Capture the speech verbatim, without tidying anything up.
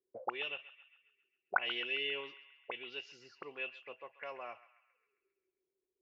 capoeira, aí ele, ele usa esses instrumentos para tocar lá.